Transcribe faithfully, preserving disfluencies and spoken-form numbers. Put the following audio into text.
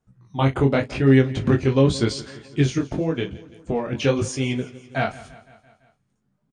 Mycobacterium tuberculosis is reported for agelasine F.